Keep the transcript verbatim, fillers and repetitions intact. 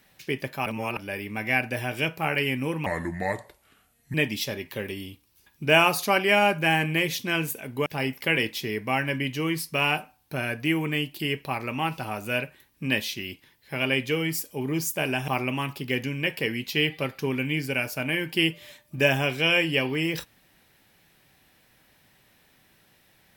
شپېته کاله مهلت لري، مګر د هغه په اړه یې نور معلومات نه دي شریک کړي. د استرالیا د نیشنلز ګوند تایید کړی چې بارنبي جویس به په دې اونۍ کې پارلمان ته حاضر نشي. ښاغلی جویس وروسته له پارلمان کې ګډون نه کوي چې پر ټولنیزو رسنیو کې د هغه یوې